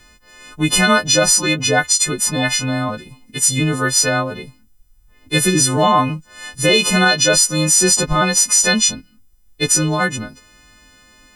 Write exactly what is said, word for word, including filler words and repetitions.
We cannot justly object to its nationality, its universality. If it is wrong, they cannot justly insist upon its extension, its enlargement.